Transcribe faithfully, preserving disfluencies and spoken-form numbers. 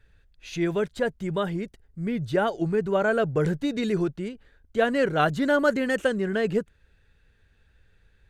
शेवटच्या तिमाहीत मी ज्या उमेदवाराला बढती दिली होती त्याने राजीनामा देण्याचा निर्णय घेत